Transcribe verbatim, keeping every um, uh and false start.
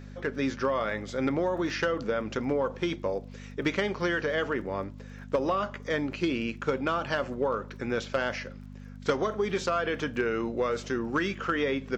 Look at these drawings, and the more we showed them to more people, it became clear to everyone the lock and key could not have worked in this fashion. So what we decided to do was to recreate the